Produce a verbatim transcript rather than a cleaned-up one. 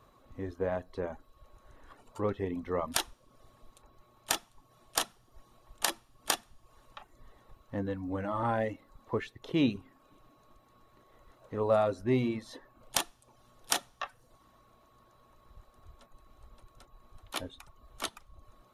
is that uh, rotating drum. And then when I push the key, it allows these, that's